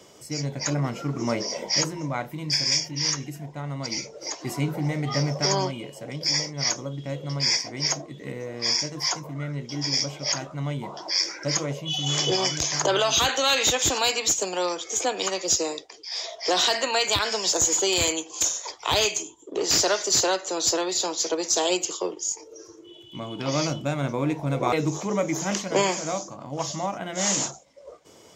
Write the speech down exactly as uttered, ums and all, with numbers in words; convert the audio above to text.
بنتكلم عن شرب الميه، لازم نبقى عارفين ان سبعين في المية من الجسم بتاعنا ميه، تسعين في المية من الدم بتاعنا ميه، سبعين في المية من العضلات بتاعتنا ميه، سبعين تلاتة وستين في المية من الجلد والبشره بتاعتنا ميه، تلاتة وعشرين في المية من العظم بتاعنا. طب لو حد بقى بيشربش الميه دي باستمرار، تسلم ايدك يا شاعر، لو حد الميه دي عنده مش اساسيه يعني عادي، شربت شربت ما شربتش ما شربتش عادي خالص. ما هو ده غلط بقى، ما انا بقول لك وانا بقى دكتور ما بيفهمش انا ماليش علاقه، هو حمار انا مالي.